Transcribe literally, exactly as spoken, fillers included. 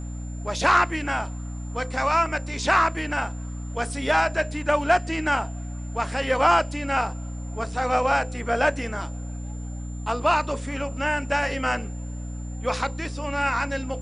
وشعبنا وكرامة شعبنا وسيادة دولتنا وخيراتنا وثروات بلدنا. البعض في لبنان دائما يحدثنا عن المقاومة